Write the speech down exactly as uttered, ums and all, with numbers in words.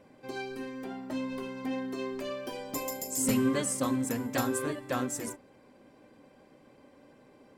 Sing the songs and dance the dances.